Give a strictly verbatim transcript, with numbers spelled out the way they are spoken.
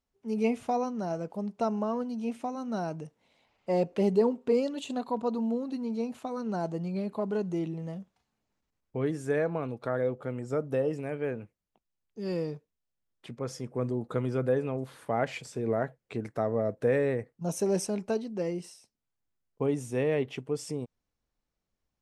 ninguém fala nada. Quando tá mal, ninguém fala nada. É, perder um pênalti na Copa do Mundo e ninguém fala nada, ninguém cobra dele, né? Pois é, mano, o cara é o camisa dez, né, velho? É, Tipo assim, quando o camisa dez não, o faixa, sei lá, que ele tava até. na seleção ele tá de dez. Pois é, aí tipo assim.